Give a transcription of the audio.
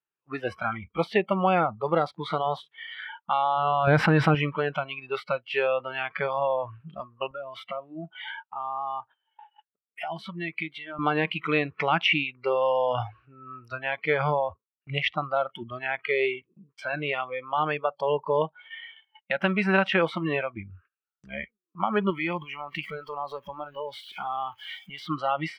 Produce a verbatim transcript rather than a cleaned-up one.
obidve strany. Proste je to moja dobrá skúsenosť a ja sa nesnažím klienta nikdy dostať do nejakého blbého stavu a ja osobne, keď ma nejaký klient tlačí do, do nejakého neštandardu, do nejakej ceny a viem, máme iba toľko, ja ten biznes radšej osobne nerobím. Hej. Mám jednu výhodu, že mám tých klientov naozaj pomerne dosť a nie som závislý